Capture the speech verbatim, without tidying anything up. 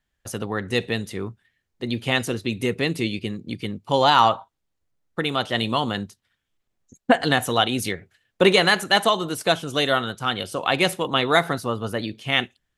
said the word dip into, that you can, so to speak, dip into, you can you can pull out pretty much any moment, and that's a lot easier. But again, that's that's all the discussions later on in the Tanya. So I guess what my reference was was that you can't